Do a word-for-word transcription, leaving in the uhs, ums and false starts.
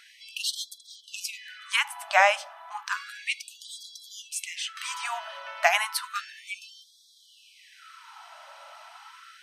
Jetzt gleich unter mit slash Video deinen Zugang